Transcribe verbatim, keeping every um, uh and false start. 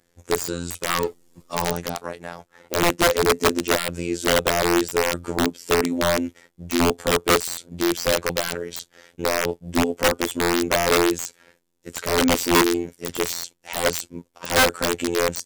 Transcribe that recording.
this is about all I got right now. And it did, and it did the job. These uh, batteries, they're Group thirty-one dual-purpose deep cycle batteries. Now, dual-purpose marine batteries, it's kind of misleading. It just has higher cranking amps